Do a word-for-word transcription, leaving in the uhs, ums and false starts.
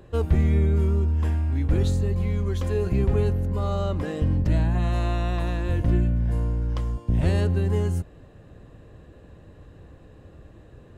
Love you. We wish that you were still here with Mom and Dad. Heaven is